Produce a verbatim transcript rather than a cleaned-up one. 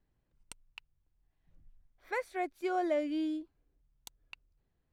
Fesretiwo le ɣi.